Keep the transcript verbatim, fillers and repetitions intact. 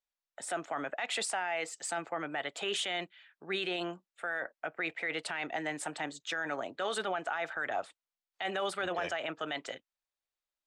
some form of exercise, some form of meditation, reading for a brief period of time, and then sometimes journaling. Those are the ones I've heard of. And those were the okay. ones I implemented.